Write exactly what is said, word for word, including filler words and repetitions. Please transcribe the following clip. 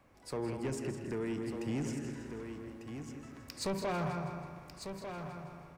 So we just keep it the way it is. So far, so far.